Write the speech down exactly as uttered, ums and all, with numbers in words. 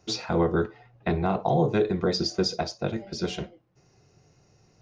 however, and not all of it embraces this aesthetic position.